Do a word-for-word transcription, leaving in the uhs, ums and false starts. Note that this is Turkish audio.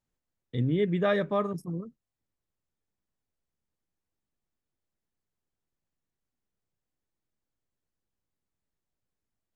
E niye? Bir daha yapardın sana.